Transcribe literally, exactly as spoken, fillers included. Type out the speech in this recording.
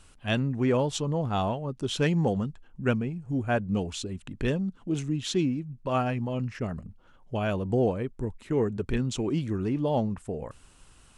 And we also know how, at the same moment, Remy, who had no safety pin, was received by Moncharmin, while a boy procured the pin so eagerly longed for.